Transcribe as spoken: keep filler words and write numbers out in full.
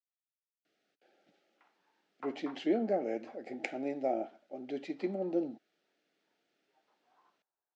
Rwyt ti'n trio'n galed ac yn canu'n dda, ond dwyt ti dim ond yn